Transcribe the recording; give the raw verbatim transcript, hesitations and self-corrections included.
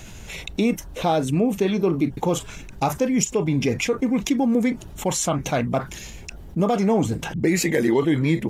It has moved a little bit because after you stop injection, it will keep on moving for some time, but nobody knows that. Basically, what we need